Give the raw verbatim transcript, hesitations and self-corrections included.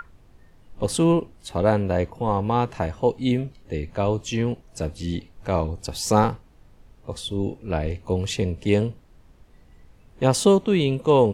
牧师带咱来看马太福音第九章十二到十三。牧师来讲圣经。耶稣对因讲：